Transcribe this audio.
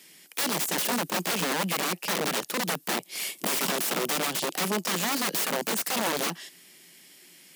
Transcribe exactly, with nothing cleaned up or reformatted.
et la station de pompage à l'eau du lac de la Tour de Paix. Différentes formes d'énergie avantageuses selon Pascal Moya.